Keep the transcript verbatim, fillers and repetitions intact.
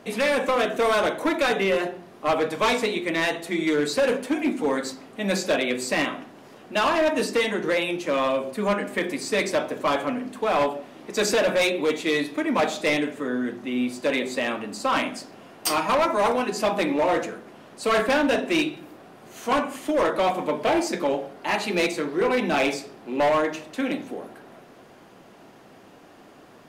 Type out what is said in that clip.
Today I thought I'd throw out a quick idea of a device that you can add to your set of tuning forks in the study of sound. Now I have the standard range of two hundred fifty-six up to five hundred twelve. It's a set of eight, which is pretty much standard for the study of sound in science. Uh, however, I wanted something larger. So I found that the front fork off of a bicycle actually makes a really nice large tuning fork.